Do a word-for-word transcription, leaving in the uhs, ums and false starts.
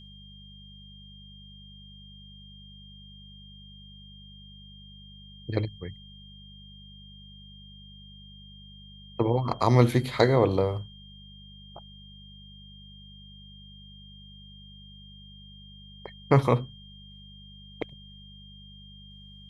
يا لهوي. طب هو عمل فيك حاجة ولا؟